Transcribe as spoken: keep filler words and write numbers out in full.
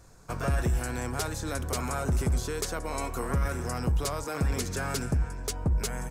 My body, her name Holly, she like to pop Molly. Kicking shit, chopper on karate. Round of applause, that nigga's Johnny.